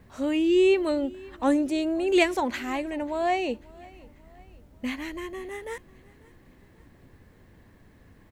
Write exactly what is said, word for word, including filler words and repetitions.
เฮ้ยมึงเอาจริงๆนี่เลี้ยงส่งท้ายกันเลยนะเว้ยน่าน่าน่าน่าน่า